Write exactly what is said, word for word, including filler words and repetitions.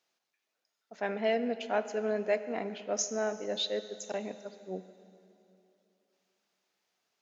Auf einem Helm mit schwarz-silbernen Decken ein geschlossener, wie das Schild bezeichneter Flug.